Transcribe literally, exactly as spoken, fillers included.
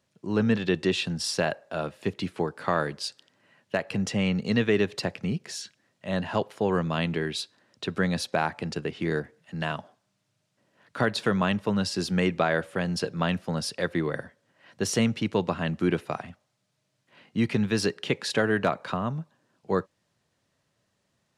limited edition set of fifty-four cards that contain innovative techniques and helpful reminders to bring us back into the here and now. Cards for Mindfulness is made by our friends at Mindfulness Everywhere, the same people behind Buddhify. You can visit Kickstarter dot com or